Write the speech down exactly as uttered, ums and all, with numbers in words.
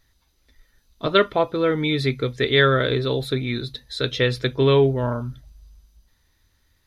Other popular music of the era is also used, such as the glowworm.